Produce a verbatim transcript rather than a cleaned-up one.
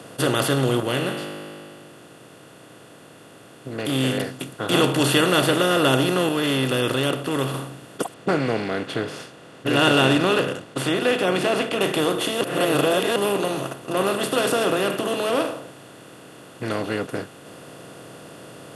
se me hacen muy buenas. Me y, y lo pusieron a hacer la de Aladino, güey, la del Rey Arturo. No manches. La de Aladino, le, sí, le, a mí se hace que le quedó chido. En realidad, no, no, ¿no lo has visto esa del Rey Arturo nueva? No, fíjate.